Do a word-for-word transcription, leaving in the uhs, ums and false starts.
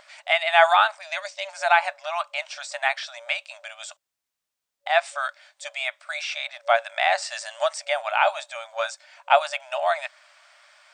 And, and ironically, there were things that I had little interest in actually making, but it was effort to be appreciated by the masses. And once again, what I was doing was I was ignoring the